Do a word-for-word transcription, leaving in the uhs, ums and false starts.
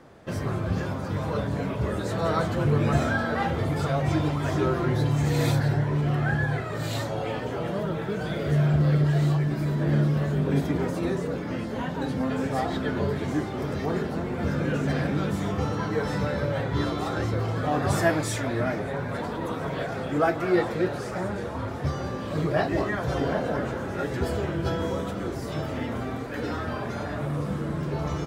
Oh, the seventh Street, right? You like the Eclipse? You had one. You had one.